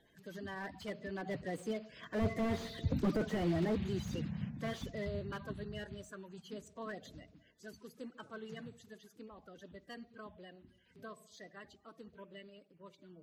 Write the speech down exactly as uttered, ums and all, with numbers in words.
którzy na, cierpią na depresję, ale też otoczenia, najbliższych. Też y, ma to wymiar niesamowicie społeczny. W związku z tym apelujemy przede wszystkim o to, żeby ten problem dostrzegać, o tym problemie głośno mówić.